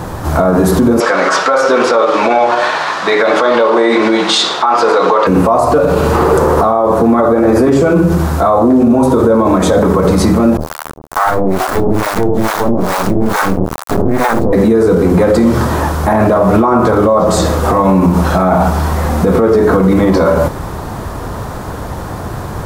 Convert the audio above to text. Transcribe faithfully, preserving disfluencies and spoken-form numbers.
Uh, the students can express themselves more. They can find a way in which answers are gotten faster. Uh, for my organization, uh, who most of them are my shadow participants, ideas I've been getting, and I've learned a lot from uh, the project coordinator.